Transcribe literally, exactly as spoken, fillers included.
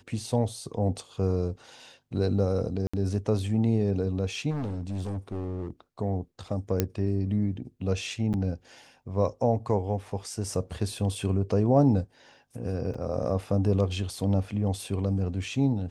puissance entre euh, la- la- les les États-Unis et la, la Chine. Disons que quand Trump a été élu, la Chine va encore renforcer sa pression sur le Taïwan euh, afin d'élargir son influence sur la mer de Chine.